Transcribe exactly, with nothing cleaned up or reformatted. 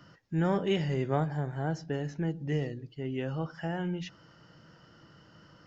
نوعی حیوان هم هست به اسم دل که یهو خر میشه